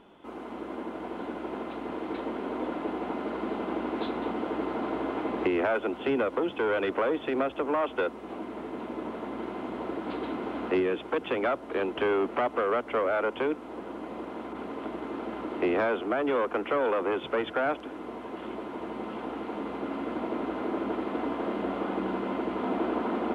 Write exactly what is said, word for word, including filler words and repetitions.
He hasn't seen a booster anyplace. He must have lost it. He is pitching up into proper retro attitude. He has manual control of his spacecraft.